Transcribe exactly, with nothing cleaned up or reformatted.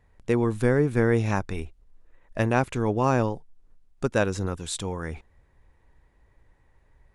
They were very, very happy, and after a while, but that is another story.